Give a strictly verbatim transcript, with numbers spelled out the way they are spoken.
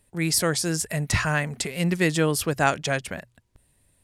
resources, and time to individuals without judgment.